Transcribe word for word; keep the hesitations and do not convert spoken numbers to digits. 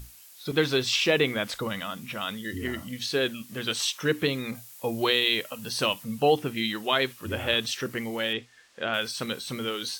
So there's a shedding that's going on, John. You're, yeah. you're, you've said there's a stripping away of the self. And both of you, your wife for the yeah. head, stripping away uh, some, some of those